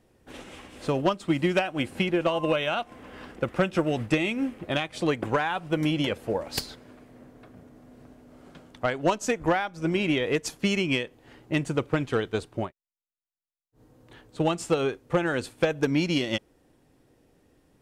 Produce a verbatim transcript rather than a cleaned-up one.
So once we do that, we feed it all the way up, the printer will ding and actually grab the media for us. All right, once it grabs the media, it's feeding it into the printer at this point. So once the printer has fed the media in,